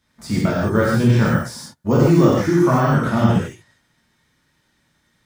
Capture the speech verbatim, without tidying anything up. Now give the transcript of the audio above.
To you by Progressive Insurance. Whether you love true crime or comedy,